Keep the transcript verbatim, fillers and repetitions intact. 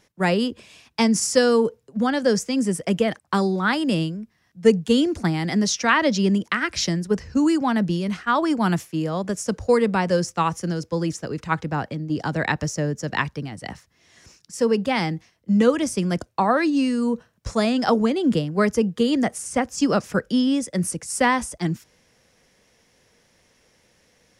right? And so one of those things is, again, aligning the game plan and the strategy and the actions with who we want to be and how we want to feel, that's supported by those thoughts and those beliefs that we've talked about in the other episodes of Acting As If. So again, noticing, like, are you playing a winning game where it's a game that sets you up for ease and success and